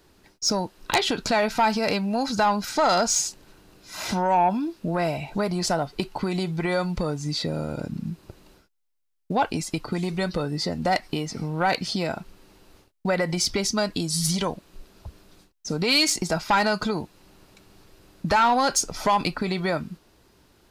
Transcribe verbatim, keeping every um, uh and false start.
So I should clarify here, it moves down first from where? Where do you start off? Equilibrium position. What is equilibrium position? That is right here, where the displacement is zero. So this is the final clue. Downwards from equilibrium.